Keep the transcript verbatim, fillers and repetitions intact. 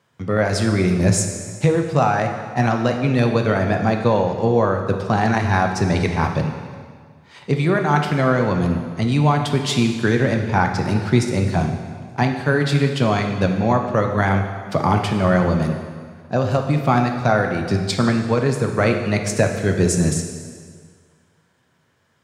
Remember, as you're reading this, hit reply, and I'll let you know whether I met my goal or the plan I have to make it happen. If you're an entrepreneurial woman and you want to achieve greater impact and increased income, I encourage you to join the MORE program for entrepreneurial women. I will help you find the clarity to determine what is the right next step for your business.